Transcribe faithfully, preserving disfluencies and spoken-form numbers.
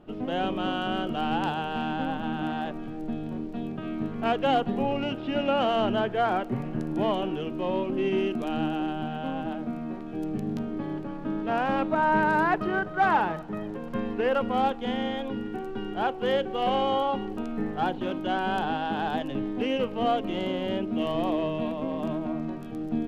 to spare my life. I got four little children, I got one little bald-headed wife. Now if I should die, state of forgetting, I said so, I should die instead of forgetting so.